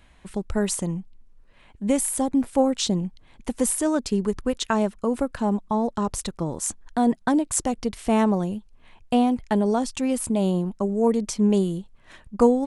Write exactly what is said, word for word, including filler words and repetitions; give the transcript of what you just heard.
powerful person. This sudden fortune, the facility with which I have overcome all obstacles, an unexpected family, and an illustrious name awarded to me, gold